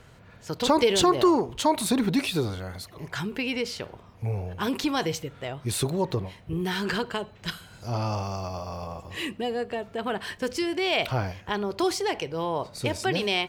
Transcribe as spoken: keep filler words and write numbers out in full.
そう撮ってるんだよ。ちゃんとちゃんとセリフできてたじゃないですか。完璧でしょ。もう暗記までしてったよ。すごかったの。長かった。あ長かった。ほら途中で、はい、あの投資だけど、ね、やっぱりね